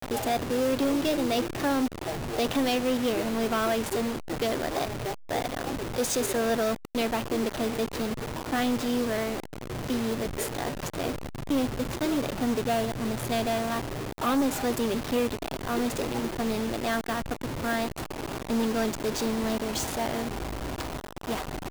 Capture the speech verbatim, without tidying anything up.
He said we were doing good, and they come, they come every year, and we've always done good with it. But um, it's just a little nerve-wracking because they can find you or see you with stuff. So you know, it's funny they come today on the snow day. Like, Almost wasn't even here today. Almost didn't even come in, but now I've got a couple clients, and then going to the gym later. So yeah.